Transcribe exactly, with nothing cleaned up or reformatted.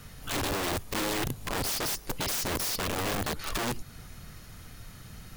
Le pays consiste essentiellement de fruits.